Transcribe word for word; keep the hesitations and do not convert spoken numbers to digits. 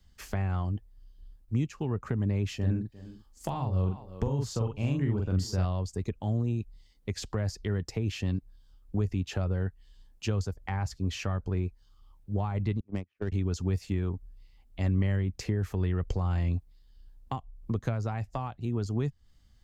found, mutual recrimination followed, both so angry with themselves they could only express irritation with each other. Joseph asking sharply, "Why didn't you make sure he was with you?" And Mary tearfully replying, "Oh, because I thought he was with